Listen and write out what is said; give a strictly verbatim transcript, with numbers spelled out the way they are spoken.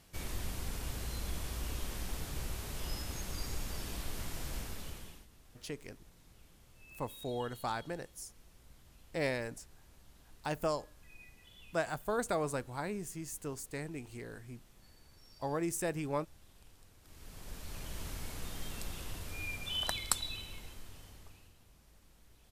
chicken for four to five minutes. And I felt that at first I was like, why is he still standing here? He already said he wants.